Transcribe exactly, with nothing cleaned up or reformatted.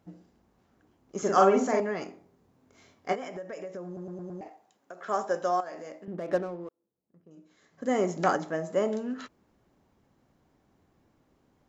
It's an orange sign, right? And then at the back there's a wood across the door like that. Diagonal wood. Okay. So that is not a difference. Then